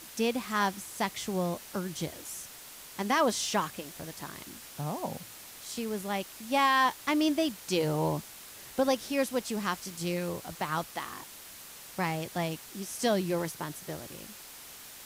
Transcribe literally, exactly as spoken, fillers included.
did have sexual urges. And that was shocking for the time. Oh. She was like, yeah, I mean, they do. But, like, here's what you have to do about that. Right? Like, you still your responsibility.